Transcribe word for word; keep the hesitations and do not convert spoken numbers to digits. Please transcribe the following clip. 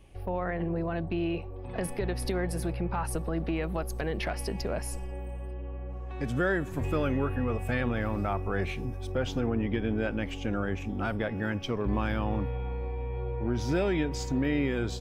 for, and we want to be as good of stewards as we can possibly be of what's been entrusted to us. It's very fulfilling working with a family-owned operation, especially when you get into that next generation. I've got grandchildren of my own. Resilience to me is